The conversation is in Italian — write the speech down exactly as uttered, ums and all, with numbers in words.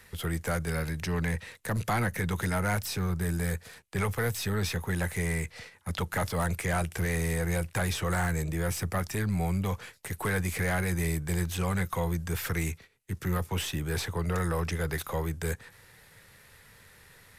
autorità della regione Campana. Credo che la ratio del, dell'operazione sia quella che ha toccato anche altre realtà isolane in diverse parti del mondo, che è quella di creare dei, delle zone covid free il prima possibile, secondo la logica del covid